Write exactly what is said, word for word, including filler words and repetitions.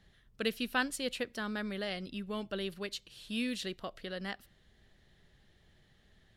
But if you fancy a trip down memory lane, you won't believe which hugely popular Netflix